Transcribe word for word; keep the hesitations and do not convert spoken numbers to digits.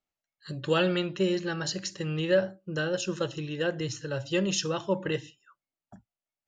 Actualmente es la más extendida dada su facilidad de instalación y su bajo precio.